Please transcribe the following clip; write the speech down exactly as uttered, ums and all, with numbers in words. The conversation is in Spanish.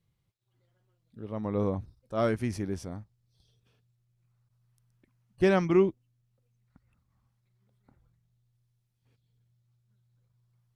Erramos los dos. Estaba difícil esa. Kenan Brooks.